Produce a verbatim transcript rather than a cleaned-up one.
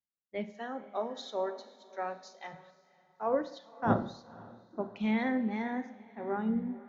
They found all sorts of drugs at Howard's house: cocaine, meth, heroin.